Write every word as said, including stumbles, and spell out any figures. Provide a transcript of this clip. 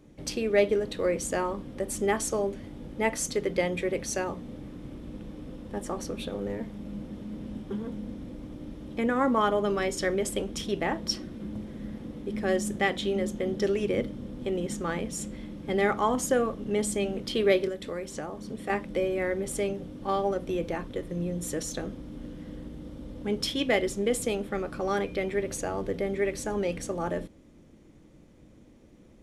T regulatory cell that's nestled next to the dendritic cell. That's also shown there. Mm-hmm. In our model, the mice are missing T B E T because that gene has been deleted in these mice, and they're also missing T regulatory cells. In fact, they are missing all of the adaptive immune system. When T B E T is missing from a colonic dendritic cell, the dendritic cell makes a lot of